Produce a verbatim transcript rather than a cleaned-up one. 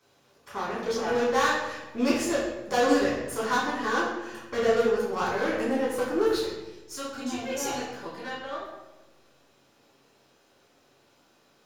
product or something like that, mix it, dilute it. So half and half, or dilute it with water, and then it's like a milkshake. So could you mix it with coconut milk?